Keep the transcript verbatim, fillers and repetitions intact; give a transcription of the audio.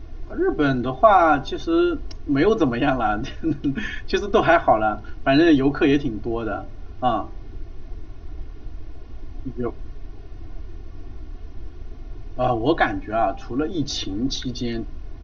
日本的话，其实没有怎么样啦，其实都还好啦，反正游客也挺多的啊。有啊，我感觉啊，除了疫情期间